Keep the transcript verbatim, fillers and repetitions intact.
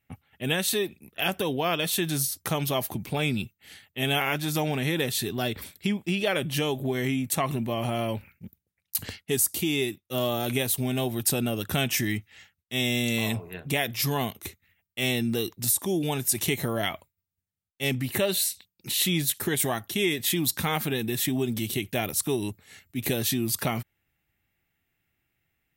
And that shit, after a while, that shit just comes off complaining. And I, I just don't want to hear that shit. Like, he, he got a joke where he talking about how his kid, uh, I guess, went over to another country and oh, yeah. got drunk. And the, the school wanted to kick her out. And because she's Chris Rock's kid, she was confident that she wouldn't get kicked out of school because she was confident.